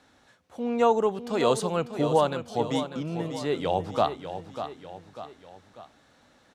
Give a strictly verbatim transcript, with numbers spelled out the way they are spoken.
폭력으로부터 여성을 보호하는 법이 있는지의 여부가